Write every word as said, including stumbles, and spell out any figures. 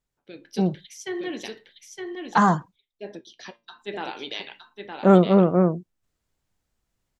ちょっとプレッシャーになるじゃん。プレッシャーになるじゃん。ああ。やとき買ってたらみたいな、買ってたらみたいな。うんうんうん。